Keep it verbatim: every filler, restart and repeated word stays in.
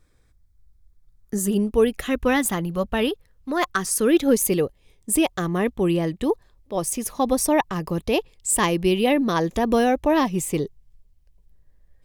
জিন পৰীক্ষাৰ পৰা জানিব পাৰি মই আচৰিত হৈছিলো যে আমাৰ পৰিয়ালটো পঁচিছ শ বছৰ আগতে ছাইবেৰিয়াৰ মাল্টা বয়ৰ পৰা আহিছিল।